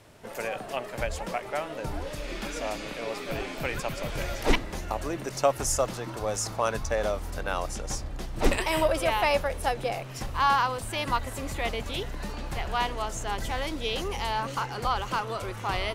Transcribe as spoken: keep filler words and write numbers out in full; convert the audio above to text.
Pretty unconventional background, and so um, it was a pretty, pretty tough subject. I believe the toughest subject was quantitative analysis. And what was your yeah. favourite subject? Uh, I would say marketing strategy. That one was uh, challenging, uh, a lot of hard work required.